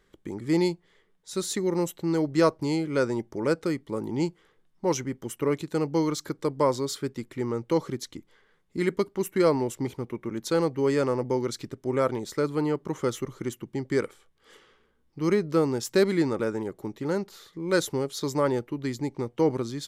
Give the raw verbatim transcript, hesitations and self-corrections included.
пингвини, със сигурност необятни ледени полета и планини, може би постройките на българската база Свети Климент Охридски, или пък постоянно усмихнатото лице на доайена на българските полярни изследвания професор Христо Пимпирев. Дори да не сте били на ледения континент, лесно е в съзнанието да изникнат образи,